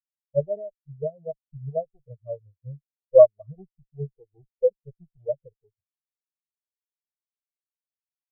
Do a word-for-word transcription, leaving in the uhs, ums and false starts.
अगर आप पीड़ा या पीड़ा के प्रभाव में हैं तो आप बाहरी स्थितियों को देखकर प्रतिक्रिया करते हैं।